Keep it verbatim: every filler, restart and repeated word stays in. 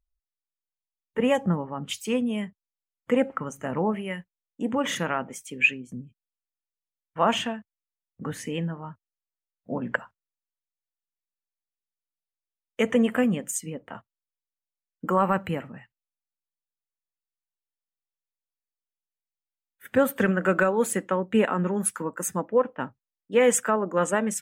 Приятного вам чтения, крепкого здоровья и больше радости в жизни. Ваша Гусейнова Ольга. Это не конец света. Глава первая. В пестрой многоголосой толпе Анрунского космопорта я искала глазами